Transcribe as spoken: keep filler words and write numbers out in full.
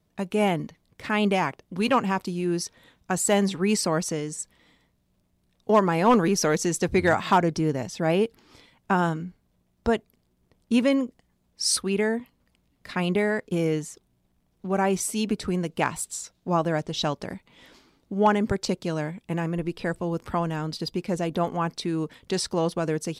Again, kind act. We don't have to use Ascend's resources or my own resources to figure out how to do this, right? Um, but even sweeter, kinder is what I see between the guests while they're at the shelter. One in particular, and I'm going to be careful with pronouns just because I don't want to disclose whether it's a